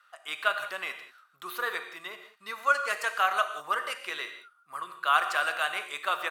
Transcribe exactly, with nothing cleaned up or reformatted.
एका घटनेत दुसऱ्या व्यक्तीने निव्वळ त्याच्या कारला ओव्हरटेक केले म्हणून कार चालकाने एका